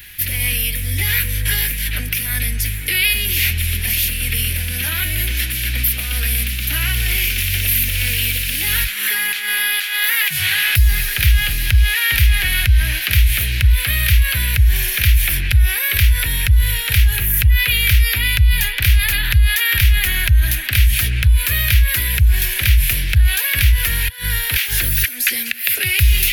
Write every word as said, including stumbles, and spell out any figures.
Set me free.